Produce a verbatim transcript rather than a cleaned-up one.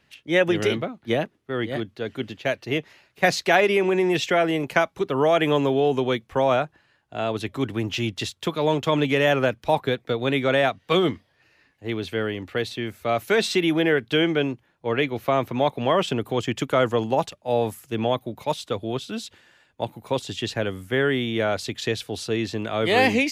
Yeah, we did. Yeah. Very yeah. good uh, good to chat to him. Cascadian winning the Australian Cup, put the writing on the wall the week prior. Uh, it was a good win. Gee, just took a long time to get out of that pocket, but when he got out, boom, he was very impressive. Uh, first city winner at Doomben or at Eagle Farm for Michael Morrison, of course, who took over a lot of the Michael Costa horses. Michael Costa's just had a very uh, successful season over. Yeah, in... he